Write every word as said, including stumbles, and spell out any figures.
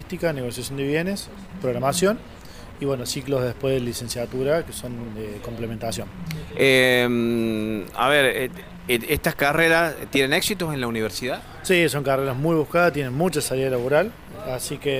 Negociación de bienes, programación y bueno, ciclos después de licenciatura que son de complementación. Eh, a ver, ¿estas carreras tienen éxitos en la universidad? Sí, son carreras muy buscadas, tienen mucha salida laboral, así que